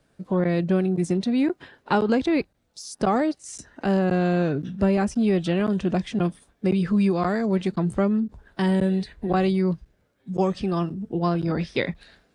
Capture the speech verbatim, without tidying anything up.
for uh, joining this interview. I would like to start uh, by asking you a general introduction of maybe who you are, where do you come from, and what are you working on while you're here?